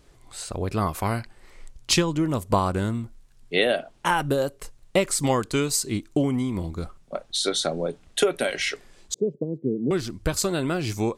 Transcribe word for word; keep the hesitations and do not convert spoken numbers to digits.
Ça va être l'enfer. Children of Bodom. Yeah. Abbott, Ex Mortus et Oni, mon gars. Ouais, ça, ça va être tout un show. Ça, je pense que moi, je, personnellement, j'y vais